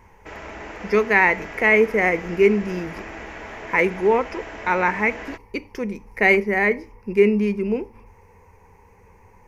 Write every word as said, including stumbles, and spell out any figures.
jogaadi kayitaaji ngendiiji hay gooto ala hakke ittude kayitaaji ngendiiji mum